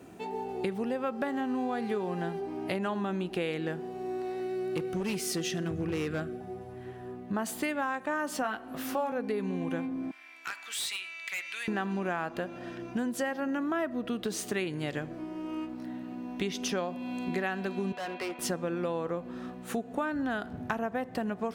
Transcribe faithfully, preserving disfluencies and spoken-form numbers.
E voleva bene a nu agliona e non a Michele, e purisse ce ne voleva, ma steva a casa fuori dei mura, a così che i due innamorate non si erano mai potute stregnere. Perciò grande contentezza per loro fu quando arapettano porta